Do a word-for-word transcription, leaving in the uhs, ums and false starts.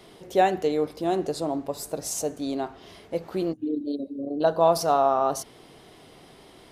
Effettivamente io ultimamente sono un po' stressatina e quindi la cosa